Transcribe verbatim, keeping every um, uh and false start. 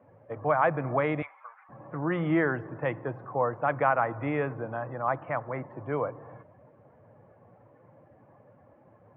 Hey, boy, I've been waiting for three years to take this course. I've got ideas, and I, you know, I can't wait to do it.